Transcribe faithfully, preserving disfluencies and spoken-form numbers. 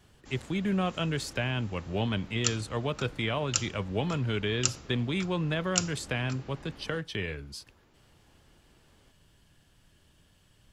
If we do not understand what woman is or what the theology of womanhood is, then we will never understand what the church is.